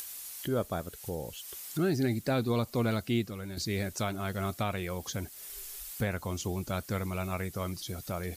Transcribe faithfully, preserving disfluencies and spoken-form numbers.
työpäivät koostuu? No ensinnäkin täytyy olla todella kiitollinen siihen, että sain aikanaan tarjouksen Perkon suuntaan. Törmälän Ari, toimitusjohtaja, oli